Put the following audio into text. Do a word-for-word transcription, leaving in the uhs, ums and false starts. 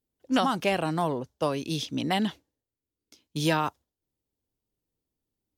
No. Mä oon kerran ollut toi ihminen ja